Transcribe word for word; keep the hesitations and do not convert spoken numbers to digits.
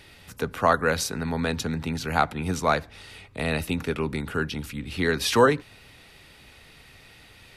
the progress and the momentum and things that are happening in his life. And I think that it'll be encouraging for you to hear the story.